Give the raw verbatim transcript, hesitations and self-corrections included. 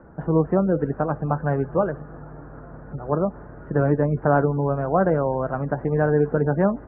la solución de utilizar las imágenes virtuales, ¿de acuerdo? Si te permiten instalar un VMware o herramientas similares de virtualización,